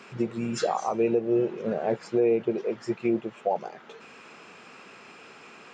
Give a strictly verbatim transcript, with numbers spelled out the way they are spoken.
Degrees are available in an accelerated executive format.